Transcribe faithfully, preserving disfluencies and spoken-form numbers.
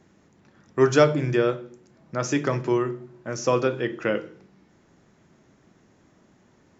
Rojak India, Nasi Campur and Salted Egg Crab